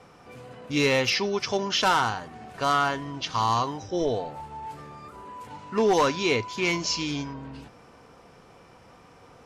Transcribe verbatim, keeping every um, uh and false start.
野书充善肝肠货，落叶添薪